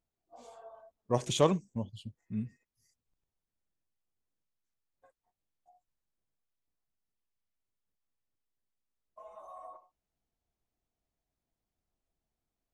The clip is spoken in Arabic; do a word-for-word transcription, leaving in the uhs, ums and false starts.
رحت شرم رحت شرم مم.